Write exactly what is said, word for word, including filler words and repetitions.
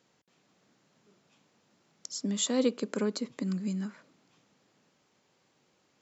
смешарики против пингвинов